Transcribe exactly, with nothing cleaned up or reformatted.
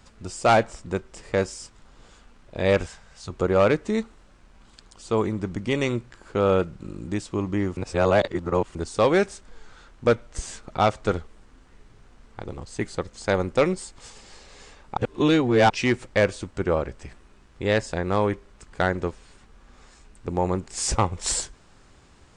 the side that has air superiority. So in the beginning uh, this will be the Soviets, but after I don't know six or seven turns we achieve air superiority. Yes, I know it kind of the moment sounds